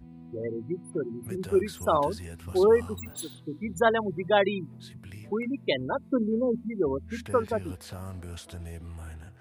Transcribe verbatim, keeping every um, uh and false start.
गॅरेजीत servicing करीत सावन पळय कशी चकचकीत जाल्या म्हजी गाडी. पयलीं केन्नाच चल्ली ना इतली वेवस्थीत चलता ती.